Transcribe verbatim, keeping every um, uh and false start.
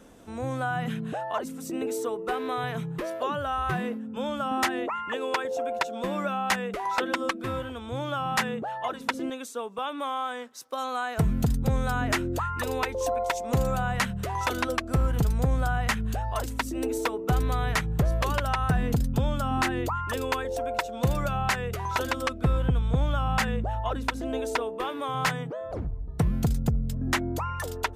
Moonlight, all these pussy niggas so bad, man. Spotlight, moonlight, nigga, why you trippin', get your mood right. Shorty look good in the moonlight. All these pussy niggas so bad, man. Spotlight, uh, moonlight, uh, nigga, why you trippin', get your mood right. Shorty look good in the moonlight. All these pussy niggas so bad, man. Spotlight, moonlight, nigga, why you trippin', get your mood right. Shorty look good in the moonlight. All these pussy niggas so bad, man.